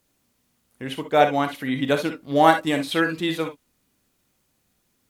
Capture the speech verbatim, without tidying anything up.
Here's what God wants for you. He doesn't want the uncertainties of